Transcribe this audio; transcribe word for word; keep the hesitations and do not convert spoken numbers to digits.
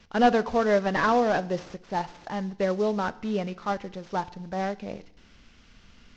Another quarter of an hour of this success, and there will not be any cartridges left in the barricade.